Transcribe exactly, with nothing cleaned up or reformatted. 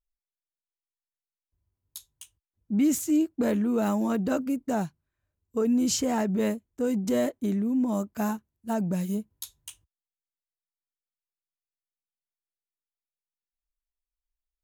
Bísí pẹ̀lú àwọn dókítà oníṣẹ́ abẹ tó jẹ́ ìlúmọ̀ọ́ká lágbàáyé.